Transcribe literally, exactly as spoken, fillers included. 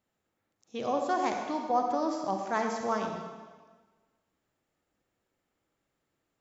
He also had two bottles of rice wine.